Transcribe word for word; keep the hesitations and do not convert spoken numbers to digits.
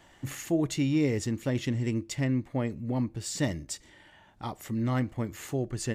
forty years, inflation hitting ten point one percent, up from nine point four percent